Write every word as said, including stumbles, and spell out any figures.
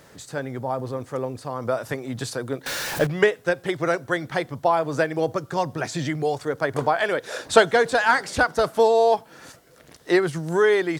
Just turning your Bibles on for a long time, but I think you just admit that people don't bring paper Bibles anymore, but God blesses you more through a paper Bible. Anyway, so go to Acts chapter four. It was really